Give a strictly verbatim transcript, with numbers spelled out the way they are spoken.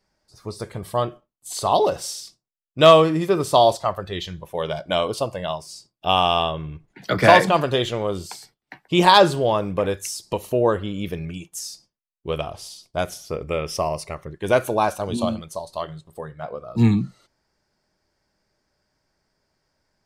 was to confront Solace. No, he did the Solace confrontation before that. No, it was something else. Um, okay. Solace confrontation was he has one, but it's before he even meets with us. That's uh, the Solace confrontation because that's the last time we mm. saw him and Solace talking was before he met with us. Mm.